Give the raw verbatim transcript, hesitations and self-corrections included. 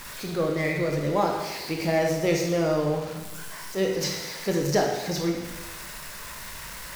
can go in there whoever they want, because there's no, because it's done, because we're,